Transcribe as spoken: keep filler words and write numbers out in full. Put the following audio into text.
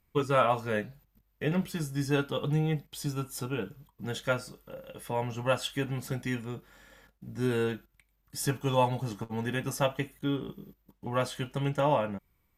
Pois há alguém. Eu não preciso dizer, a to- ninguém precisa de saber. Neste caso, eh, falamos do braço esquerdo no sentido de sempre que eu dou alguma coisa com a mão direita, sabe que é que o braço esquerdo também está lá, não é?